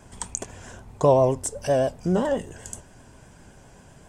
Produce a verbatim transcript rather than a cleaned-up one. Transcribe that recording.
called uh, no.